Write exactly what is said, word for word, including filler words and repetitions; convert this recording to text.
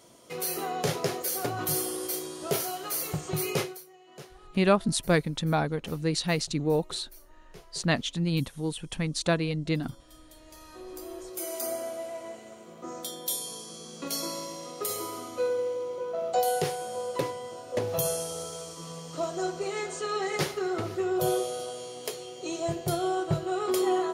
He had often spoken to Margaret of these hasty walks, snatched in the intervals between study and dinner.